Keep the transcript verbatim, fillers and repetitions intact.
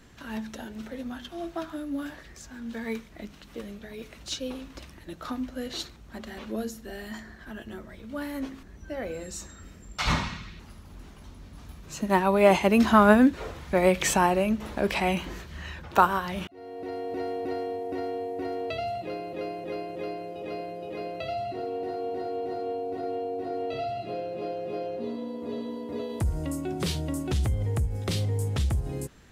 I've done pretty much all of my homework, so I'm very feeling very achieved and accomplished. My dad was there. I don't know where he went. There he is. So now we are heading home. Very exciting. Okay, bye.